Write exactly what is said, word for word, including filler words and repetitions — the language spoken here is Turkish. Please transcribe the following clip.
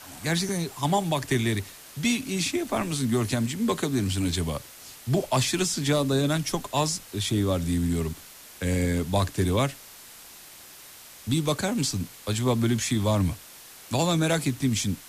Gerçekten hamam bakterileri. Bir şey yapar mısın Görkemciğim, bakabilir misin acaba? Bu aşırı sıcağa dayanan çok az şey var diye biliyorum. Ee, bakteri var. Bir bakar mısın? Acaba böyle bir şey var mı? Vallahi merak ettiğim için